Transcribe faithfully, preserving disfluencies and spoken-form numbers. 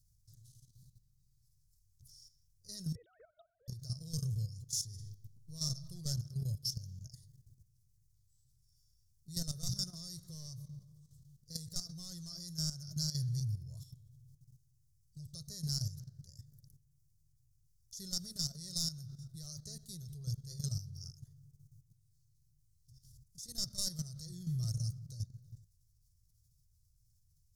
En teitä orvoiksi, vaan tulen luoksenne. Vielä vähän aikaa, eikä maailma enää näe minua, mutta te näette. Sillä minä elän ja tekin tulette elämään. Sinä päivänä te ymmärrätte,